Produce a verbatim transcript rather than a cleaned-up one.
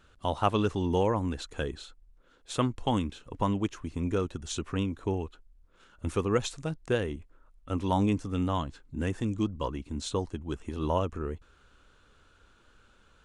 I'll have a little law on this case, some point upon which we can go to the Supreme Court. And for the rest of that day, and long into the night, Nathan Goodbody consulted with his library.